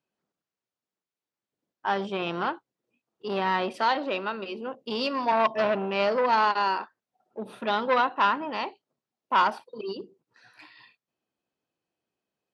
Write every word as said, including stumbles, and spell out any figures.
a gema, e aí só a gema mesmo, e mo, é, melo a, o frango ou a carne, né? Passo ali.